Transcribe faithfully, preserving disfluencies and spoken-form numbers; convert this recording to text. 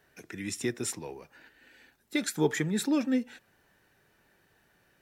как перевести это слово. Текст, в общем, несложный.